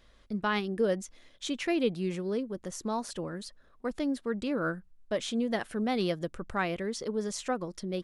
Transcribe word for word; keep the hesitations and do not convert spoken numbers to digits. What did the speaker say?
In buying goods, she traded usually with the small stores, where things were dearer, but she knew that for many of the proprietors it was a struggle to make